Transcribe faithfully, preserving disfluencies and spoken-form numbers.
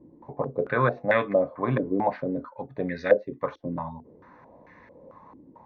Прокотилась не одна хвиля вимушених оптимізацій персоналу.